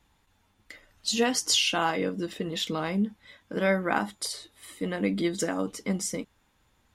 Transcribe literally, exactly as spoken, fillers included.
Just shy of the finish line, their raft finally gives out and sinks.